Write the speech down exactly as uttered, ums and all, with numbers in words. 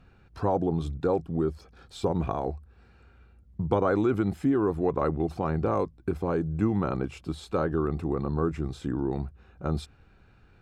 problems dealt with somehow. But I live in fear of what I will find out if I do manage to stagger into an emergency room and